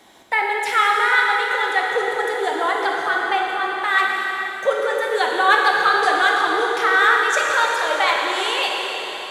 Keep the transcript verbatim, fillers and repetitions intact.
แต่มันช้ามากมันไม่ควรจะคุณควรจะเดือดร้อนกับความเป็นความตายคุณควรจะเดือดร้อนกับความเดือดร้อนของลูกค้าไม่ใช่เพิกเฉยแบบนี้